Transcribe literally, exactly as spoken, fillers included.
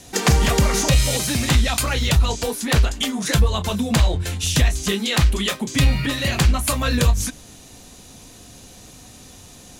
Я прошел полземли, я проехал полсвета, и уже было подумал, счастья нету. Я купил билет на самолет.